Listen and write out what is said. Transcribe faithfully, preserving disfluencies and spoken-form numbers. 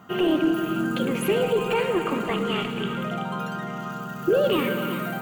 Ten, que nos ha evitado acompañarte. Mira,